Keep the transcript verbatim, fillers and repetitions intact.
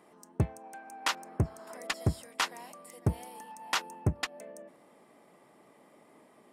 Purchase your track today.